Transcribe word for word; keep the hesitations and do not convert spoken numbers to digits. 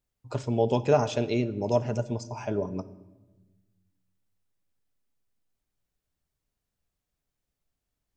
فكر في الموضوع كده، عشان ايه الموضوع الواحد ده فيه مصلحه حلوه عامه.